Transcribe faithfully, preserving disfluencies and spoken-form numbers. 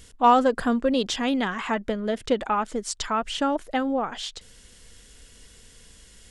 All the company china had been lifted off its top shelf and washed.